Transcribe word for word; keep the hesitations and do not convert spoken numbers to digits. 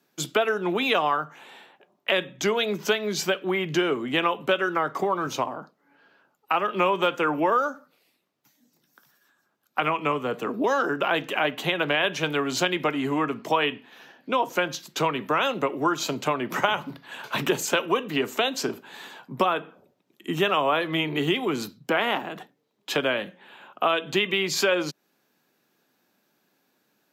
is better than we are at doing things that we do, you know, better than our corners are. I don't know that there were. I don't know that there were. I, I can't imagine there was anybody who would have played, no offense to Tony Brown, but worse than Tony Brown. I guess that would be offensive. But, you know, I mean, he was bad today. Uh, D B says,